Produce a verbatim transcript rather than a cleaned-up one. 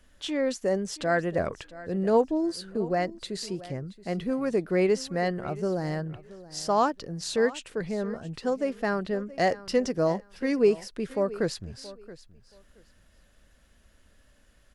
Cheers then started out. The nobles who went to seek him, and who were the greatest men of the land, sought and searched for him until they found him at Tintagel three weeks before Christmas.